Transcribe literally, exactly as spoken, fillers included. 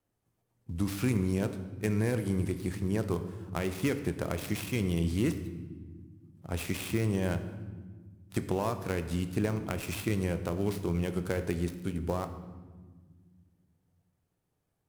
Души нет, энергии никаких нету, а эффекты-то, ощущения есть? Ощущение тепла к родителям, ощущение того, что у меня какая-то есть судьба.